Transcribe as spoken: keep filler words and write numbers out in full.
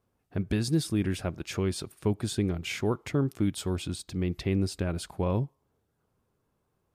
and business leaders have the choice of focusing on short-term food sources to maintain the status quo,